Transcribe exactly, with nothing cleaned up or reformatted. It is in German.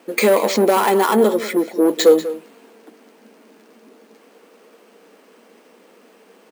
Okay, offenbar eine andere Flugroute.